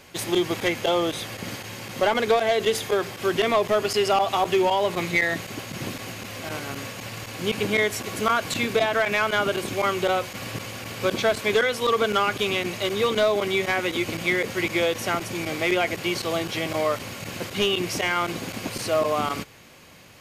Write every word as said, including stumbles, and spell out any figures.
just lubricate those. But I'm going to go ahead just for, for demo purposes, I'll, I'll do all of them here. Um, and you can hear it's, it's not too bad right now, now that it's warmed up. But trust me, there is a little bit of knocking, and, and you'll know when you have it, you can hear it pretty good. It sounds maybe like a diesel engine or a ping sound. So um,